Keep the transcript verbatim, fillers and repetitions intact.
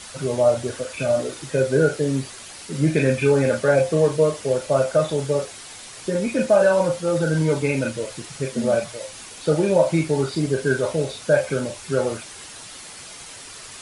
to a lot of different genres, because there are things that you can enjoy in a Brad Thor book or a Clive Cussler book. Then you can find elements of those in a Neil Gaiman book if you pick the right book. So we want people to see that there's a whole spectrum of thrillers